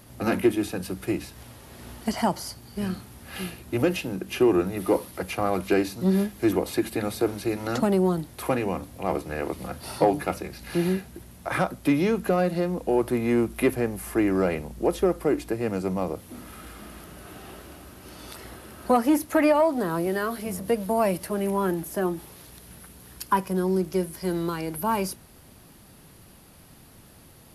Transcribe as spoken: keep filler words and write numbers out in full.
And that gives you a sense of peace. It helps, yeah. You mentioned children. You've got a child, Jason, mm-hmm. who's what, sixteen or seventeen now? twenty-one. twenty-one. Well, I was near, wasn't I? Old cuttings. Mm-hmm. How, do you guide him or do you give him free rein? What's your approach to him as a mother? Well, he's pretty old now, you know. He's a big boy, twenty-one, so I can only give him my advice.